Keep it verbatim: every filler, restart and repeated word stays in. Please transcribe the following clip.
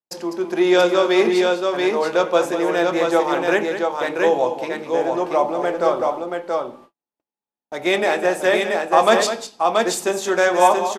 two to three years of age, years of age, an older person even at the age of one hundred can go walking. Can go there is no problem at all. Problem at all. Again, as I said, how much how much distance should I walk?